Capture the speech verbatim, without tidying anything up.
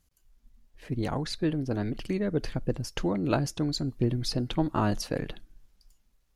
Für die Ausbildung seiner Mitglieder betreibt er das Turn-, Leistungs- und Bildungszentrum Alsfeld.